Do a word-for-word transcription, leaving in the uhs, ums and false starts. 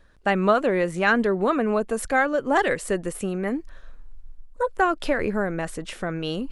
"Thy mother is yonder woman with the scarlet letter," said the seaman. "Wilt thou carry her a message from me?"